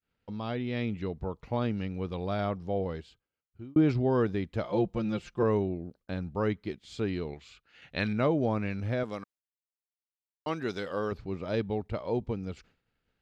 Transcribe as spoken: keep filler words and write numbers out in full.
a mighty angel proclaiming with a loud voice, "Who is worthy to open the scroll and break its seals?" And no one in heaven or under the earth was able to open the scroll